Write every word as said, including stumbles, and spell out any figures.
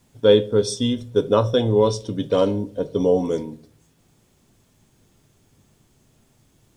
They perceived that nothing was to be done at the moment.